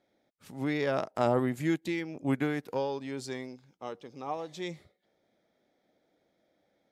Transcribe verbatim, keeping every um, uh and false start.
We are a review team. We do it all using our technology.